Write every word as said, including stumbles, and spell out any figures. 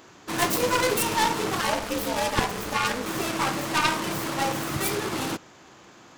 अच्छी खबर ये है कि भारत के सूबे राजस्थान से पाकिस्तान के सूबे सिंध में